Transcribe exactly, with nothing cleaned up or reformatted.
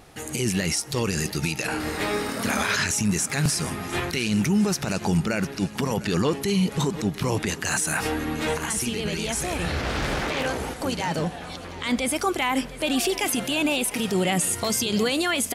Es la historia de tu vida. Trabajas sin descanso. Te enrumbas para comprar tu propio lote o tu propia casa. Así, Así debería ser. Pero cuidado. Antes de comprar, verifica si tiene escrituras o si el dueño está